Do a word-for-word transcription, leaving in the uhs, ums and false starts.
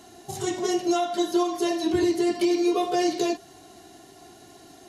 Frequenten Aggression, Sensibilität gegenüber Fähigkeit.